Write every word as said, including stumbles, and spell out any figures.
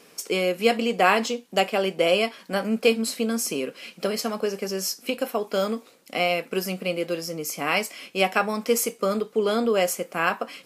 é, viabilidade daquela ideia na, em termos financeiros. Então isso é uma coisa que às vezes fica faltando é, para os empreendedores iniciais e acabam antecipando, pulando essa etapa